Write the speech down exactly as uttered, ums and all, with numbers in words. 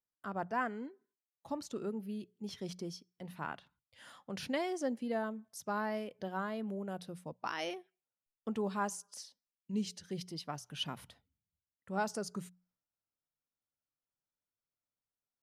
aber dann kommst du irgendwie nicht richtig in Fahrt. Und schnell sind wieder zwei, drei Monate vorbei und du hast nicht richtig was geschafft. Du hast das Gefühl,